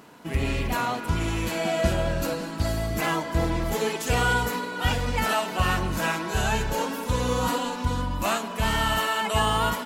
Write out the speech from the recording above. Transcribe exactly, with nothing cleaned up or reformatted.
Vì đạo thiên nào cùng vui trong ánh đao vàng rạng ngời bốn phương, vang ca đón